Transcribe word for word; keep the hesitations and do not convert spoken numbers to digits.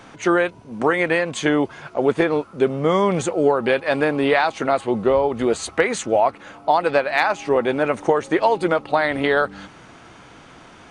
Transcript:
capture it, bring it into uh, within the moon's orbit, and then the astronauts will go do a spacewalk onto that asteroid. And then, of course, the ultimate plan here